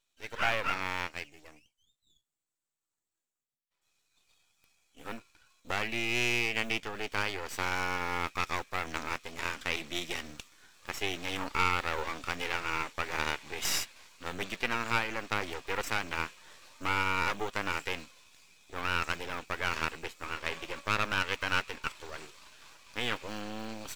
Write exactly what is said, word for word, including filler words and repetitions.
Dito tayo mga kaibigan. Yun. Bali, nandito ulit tayo sa cacao farm ng ating uh, kaibigan. Kasi ngayong araw ang kanilang uh, pag-harvest. No, medyo tinanghail lang tayo, pero sana maabutan natin yung uh, kanilang pag-harvest mga kaibigan para makita natin actual. Ngayon, kung